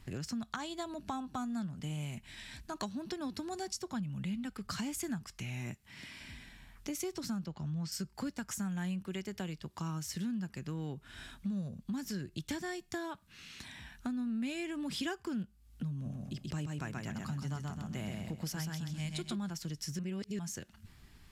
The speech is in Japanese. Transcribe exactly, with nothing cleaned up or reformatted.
けどその間もパンパンなので、なんか本当にお友達とかにも連絡返せなくて、で生徒さんとかもすっごいたくさん ライン くれてたりとかするんだけど、もうまずいただいたあのメールも開くのもいっぱいいっぱいみたいな感じだったので、ここ最近ねちょっとまだそれ続けてます。